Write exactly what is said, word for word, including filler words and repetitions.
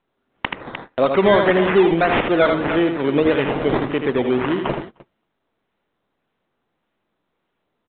Alors, comment organiser une masse scolarisée pour une meilleure efficacité pédagogique?